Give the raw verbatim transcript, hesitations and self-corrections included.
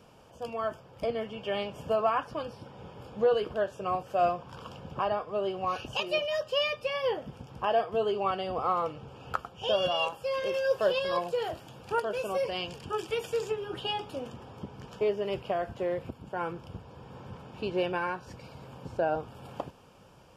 some more energy drinks. The last one's really personal, so I don't really want to. It's a new character. I don't really want to um show it off. It's personal, personal thing. But this is a new character. Here's a new character from P J Masks. So.